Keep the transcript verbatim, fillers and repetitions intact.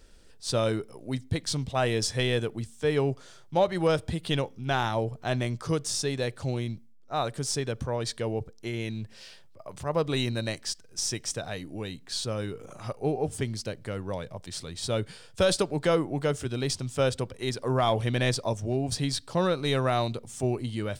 So we've picked some players here that we feel might be worth picking up now, and then could see their coin, oh, they could see their price go up in probably in the next six to eight weeks. So all, all things that go right, obviously. So first up, we'll go we'll go through the list, and first up is Raul Jimenez of Wolves. He's currently around forty U F